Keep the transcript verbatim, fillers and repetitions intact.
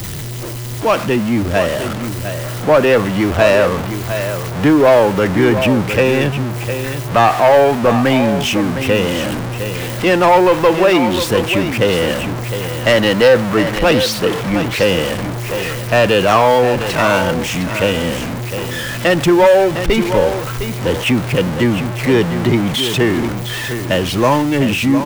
What do you have? Whatever you have, do all the good you can, by all the means you can, in all of the ways that you can, and in every place that you can, and at all times you can, and to all people that you can do good deeds to, as long as you